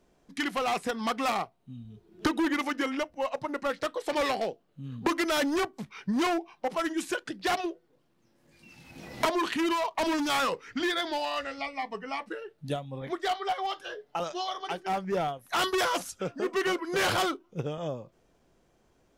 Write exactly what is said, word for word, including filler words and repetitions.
kilifa laa seen mag laa. te guy gi dafa jël lépp ëpp na pare teg ko sama loxo. bëgg naa ñëpp ñëw ba pare ñu seq jàmm. amul xiiroo amul ñaayoo lii rek moo woo ne lan laa bëgg laa pee. jàmm rek mu jàmm laay wootee. moo war ma ak ambiance ambiance ñu bëggal bu neexal.